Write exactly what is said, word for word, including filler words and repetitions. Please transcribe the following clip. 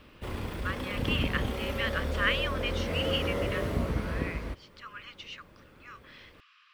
만약에 안 되면 아, 자이언의 주의 이름이라는 거를 신청을 해주셨군요.